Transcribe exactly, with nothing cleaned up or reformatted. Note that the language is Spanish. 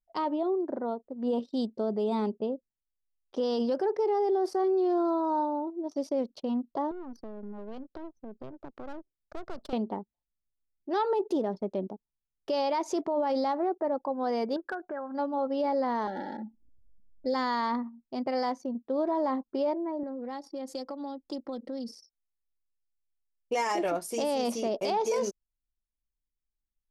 Había un rock viejito de antes que yo creo que era de los años, no sé si ochenta, o sea, noventa, setenta, por ahí. Creo que ochenta. No, mentira, setenta. Que era tipo bailable, pero como de disco que uno movía la, la, entre la cintura, las piernas y los brazos y hacía como un tipo twist. Claro, sí, sí, sí, Ese, ese entiendo.